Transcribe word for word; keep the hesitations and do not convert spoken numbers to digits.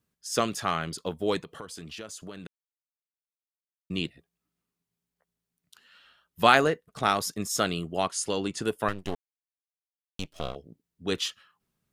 sometimes avoid the person just when needed. Violet, Klaus, and Sunny walk slowly to the front door, which